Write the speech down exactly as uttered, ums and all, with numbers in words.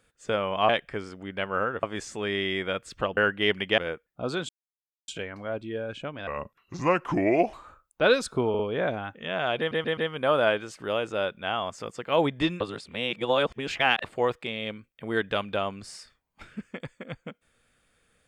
So, because we never heard of it. Obviously, that's probably a rare game to get it. That was interesting. I'm glad you uh, showed me that. Uh, isn't that cool? That is cool, yeah. Yeah, I didn't, didn't, didn't even know that. I just realized that now. So it's like, oh, we didn't. Those are some loyal. We shot fourth game, and we were dum-dums.